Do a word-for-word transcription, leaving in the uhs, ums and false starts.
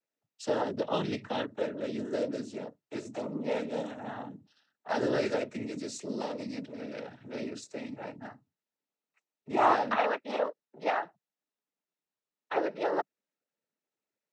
So the only carpet where you live is your is the where you're around. Otherwise, I think you're just loving it where you're, where you're staying right now. Yeah, I would be, yeah. I would be a lot.